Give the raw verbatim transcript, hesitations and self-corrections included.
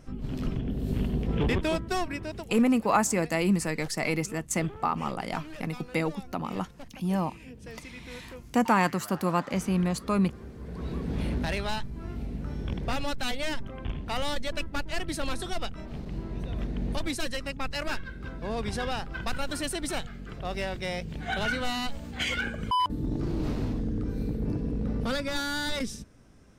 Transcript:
Ditutup, ditutup. Ei me niinku asioita ja ihmisoikeuksia edistetä tsemppaamalla ja, ja niinku peukuttamalla. Joo. Tätä ajatusta tuovat esiin myös toimit... Hari, Pak. Pak, mau tanya, kalau J T K empat R bisa masuk nggak, Pak? Oh, bisa J T K empat R, Pak? Oh, bisa, Pak. empat ratus cc bisa? Oke, oke. Terima kasih, Pak. Halo, guys.